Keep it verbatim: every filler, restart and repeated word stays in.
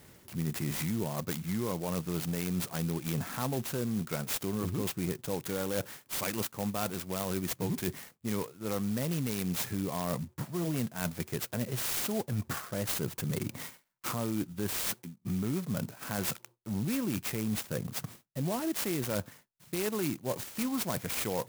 community as you are, but you are one of those names. I know Ian Hamilton, Grant Stoner, of mm-hmm. course, we had talked to earlier, Sightless Combat as well, who we spoke mm-hmm. to. You know, there are many names who are brilliant advocates, and it is so impressive to me how this movement has really changed things. And what I would say is a fairly, what feels like a short